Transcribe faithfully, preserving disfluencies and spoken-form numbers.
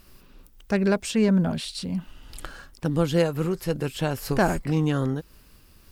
tak dla przyjemności. To może ja wrócę do czasów tak. minionych.